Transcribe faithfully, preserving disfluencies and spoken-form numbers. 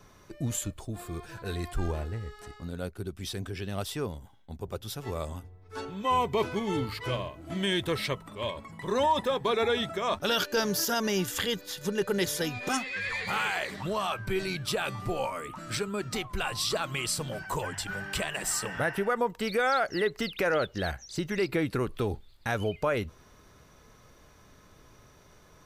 Où se trouvent les toilettes? On est là que depuis cinq générations. On peut pas tout savoir. Ma babouchka, mets ta chapka, prends ta balalaïka. Alors comme ça, mes frites, vous ne les connaissez pas? Hey, moi, Billy Jack Boy, je me déplace jamais sur mon colt et mon canasson. Ben, tu vois, mon petit gars, les petites carottes, là, si tu les cueilles trop tôt, elles vont pas être